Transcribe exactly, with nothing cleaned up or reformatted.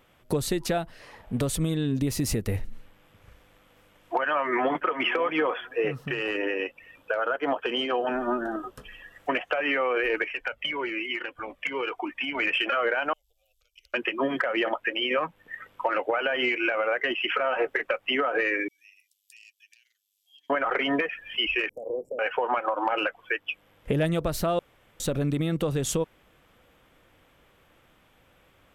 cosecha dos mil diecisiete? Bueno, muy promisorios. Este, la verdad que hemos tenido un, un estadio de vegetativo y, y reproductivo de los cultivos y de llenado de grano prácticamente nunca habíamos tenido, con lo cual hay, la verdad que hay cifradas expectativas de, de, de tener buenos rindes si se desarrolla de forma normal la cosecha. El año pasado, los rendimientos de soja